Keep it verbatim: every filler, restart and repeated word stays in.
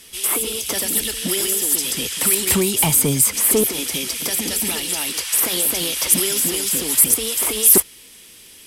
See it doesn't look, we'll sort it. Three, three S's. See it doesn't look right. Say it, say it, we'll sort it. See it, see it.